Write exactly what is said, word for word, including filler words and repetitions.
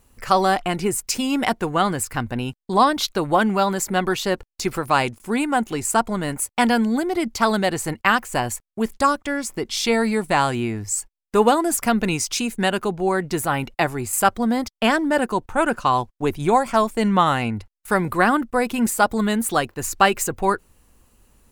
Cullen and his team at The Wellness Company launched the One Wellness membership to provide free monthly supplements and unlimited telemedicine access with doctors that share your values. The Wellness Company's Chief Medical Board designed every supplement and medical protocol with your health in mind. From groundbreaking supplements like the Spike Support